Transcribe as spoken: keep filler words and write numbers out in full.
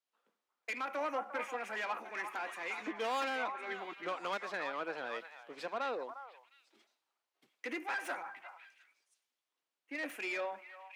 He matado a dos personas allá abajo con esta hacha, ¿eh? No, no, no. No, no mates a nadie, no mates a nadie. ¿Por qué se ha parado? ¿Qué te pasa? ¿Tienes frío?